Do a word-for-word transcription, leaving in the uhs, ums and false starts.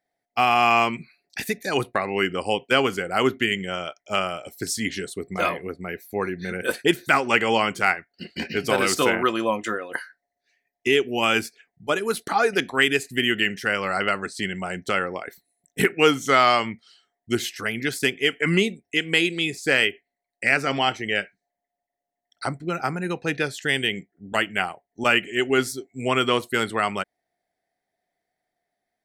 Um, I think that was probably the whole. That was it. I was being uh, uh facetious with my oh. with my forty minute. It felt like a long time. It's all I was still saying. A really long trailer. It was, but it was probably the greatest video game trailer I've ever seen in my entire life. It was um the strangest thing. It, it made it made me say, as I'm watching it, I'm gonna I'm gonna go play Death Stranding right now. Like, it was one of those feelings where I'm like,